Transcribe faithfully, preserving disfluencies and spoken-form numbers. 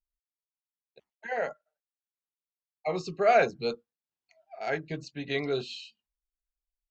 Yeah, I was surprised, but I could speak English